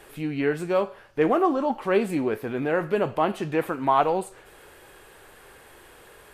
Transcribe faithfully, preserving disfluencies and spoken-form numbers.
a few years ago, they went a little crazy with it, and there have been a bunch of different models.